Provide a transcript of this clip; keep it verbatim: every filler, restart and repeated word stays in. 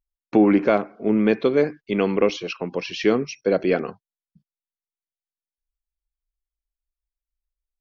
Publicà un mètode i nombroses composicions per a piano.